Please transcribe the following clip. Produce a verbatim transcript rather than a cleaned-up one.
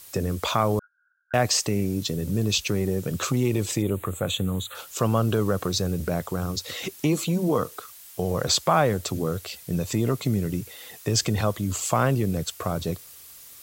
and empower backstage and administrative and creative theater professionals from underrepresented backgrounds. If you work or aspire to work in the theater community, this can help you find your next project